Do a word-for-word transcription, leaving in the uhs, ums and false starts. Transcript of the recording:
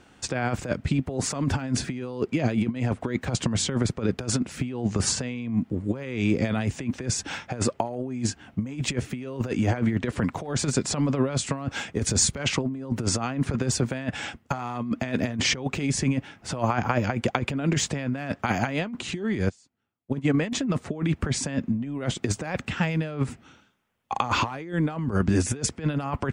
staff that people sometimes feel, yeah, you may have great customer service, but it doesn't feel the same way. And I think this has always made you feel that you have your different courses at some of the restaurants. It's a special meal designed for this event, um, and, and showcasing it. So I, I, I can understand that. I, I am curious, when you mentioned the forty percent new restaurants, is that kind of a higher number? Has this been an opportunity